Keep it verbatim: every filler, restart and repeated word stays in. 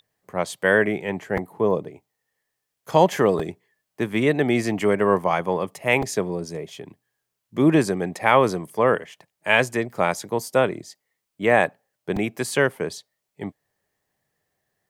prosperity, and tranquility. Culturally, the Vietnamese enjoyed a revival of Tang civilization. Buddhism and Taoism flourished, as did classical studies. Yet, beneath the surface,